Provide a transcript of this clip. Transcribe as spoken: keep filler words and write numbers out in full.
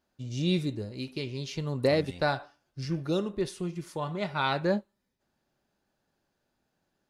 de dívida e que a gente não deve estar tá julgando pessoas de forma errada